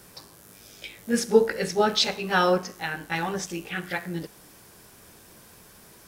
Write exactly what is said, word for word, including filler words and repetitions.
This book is worth checking out, and I honestly can't recommend it.